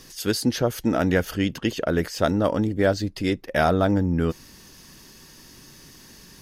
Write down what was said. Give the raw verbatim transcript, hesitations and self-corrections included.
Wissenschaften an der Friedrich-Alexander-Universität Erlangen-Nürnberg